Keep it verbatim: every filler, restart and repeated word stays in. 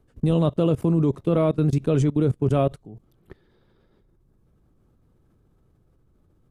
měl na telefonu doktora a ten říkal, že bude v pořádku.